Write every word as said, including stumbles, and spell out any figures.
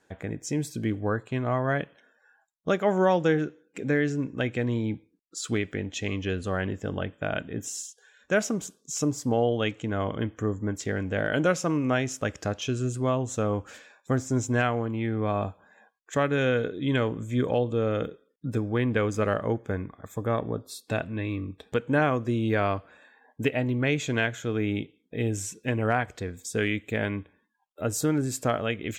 and it seems to be working all right. Like overall, there there isn't like any sweeping changes or anything like that. It's there's some some small like you know improvements here and there, and there's some nice like touches as well. So, for instance, now when you uh, try to you know view all the the windows that are open, I forgot what's that named, but now the uh, the animation actually is interactive, so you can. As soon as you start, like if